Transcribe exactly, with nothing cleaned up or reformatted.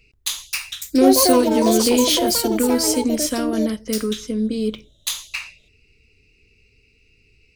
Nusu jumlisha sudusi ni sawa na theluthi mbili.